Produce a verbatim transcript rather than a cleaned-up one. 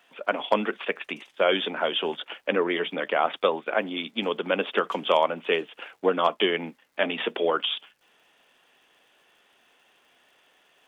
and one hundred sixty thousand households in arrears in their gas bills, and you you know the minister comes on and says we're not doing any supports.